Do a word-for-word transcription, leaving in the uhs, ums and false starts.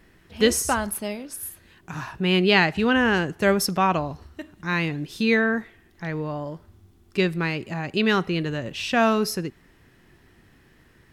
Hey, this sponsors. Oh, man, yeah. If you want to throw us a bottle, I am here. I will give my uh, email at the end of the show so that